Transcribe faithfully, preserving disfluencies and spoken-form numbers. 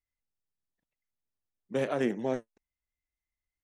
Ben, allez, moi,